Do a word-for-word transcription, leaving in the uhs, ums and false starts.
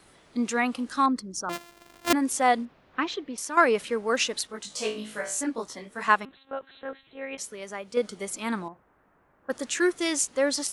and drank and calmed himself, and then said, "I should be sorry if your worships were to take me for a simpleton for having spoke so seriously as I did to this animal. But the truth is, there's a